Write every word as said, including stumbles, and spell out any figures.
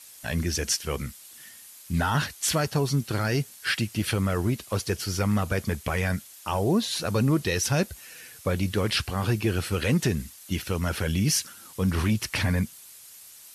eingesetzt würden. Nach zweitausenddrei stieg die Firma Reed aus der Zusammenarbeit mit Bayern aus, aber nur deshalb, weil die deutschsprachige Referentin die Firma verließ und Reed keinen